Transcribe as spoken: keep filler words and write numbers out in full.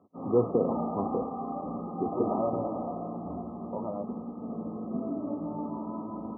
Yo sé, no sé. Yo sé. Ojalá.